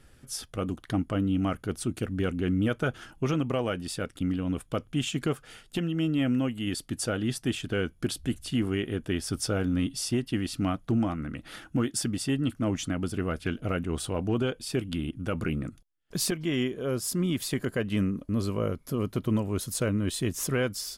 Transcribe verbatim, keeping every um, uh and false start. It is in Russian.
Продукт компании Марка Цукерберга Мета уже набрала десятки миллионов подписчиков. Тем не менее, многие специалисты считают перспективы этой социальной сети весьма туманными. Мой собеседник, научный обозреватель «Радио Свобода» Сергей Добрынин. Сергей, СМИ все как один называют вот эту новую социальную сеть Threads